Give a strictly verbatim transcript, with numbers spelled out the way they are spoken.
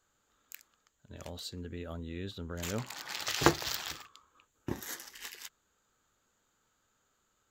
And they all seem to be unused and brand new.